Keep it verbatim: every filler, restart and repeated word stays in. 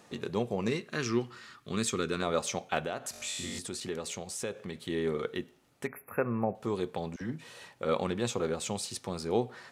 Et donc on est à jour. On est sur la dernière version à date. Il existe aussi la version sept, mais qui est, euh, est extrêmement peu répandue. Euh, on est bien sur la version six point zéro.